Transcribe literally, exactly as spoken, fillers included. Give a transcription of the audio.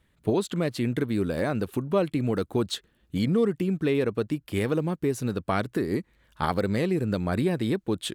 Post match இன்டர்வியூல அந்த football டீமோட கோச் இன்னொரு டீம் பிளேயர பத்தி கேவலமா பேசுனத பார்த்து அவர் மேல இருந்த மரியாதையே போச்சு.